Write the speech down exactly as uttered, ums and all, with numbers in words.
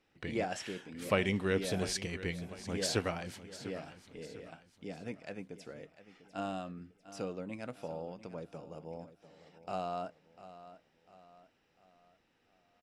Yeah, escaping. Yeah. Fighting grips yeah. and escaping, like yeah. survive. Yeah, yeah, yeah. Yeah, I think I think that's right. Um, so learning how to fall at the white belt level. Uh,